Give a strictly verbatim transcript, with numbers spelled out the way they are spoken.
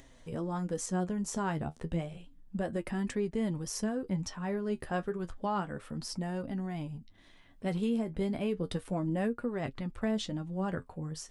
along the southern side of the bay, but the country then was so entirely covered with water from snow and rain that he had been able to form no correct impression of watercourse